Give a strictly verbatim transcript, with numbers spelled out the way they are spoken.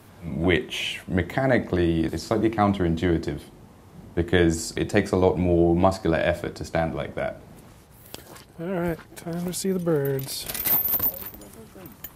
which mechanically is slightly counterintuitive because it takes a lot more muscular effort to stand like that. All right, time to see the birds.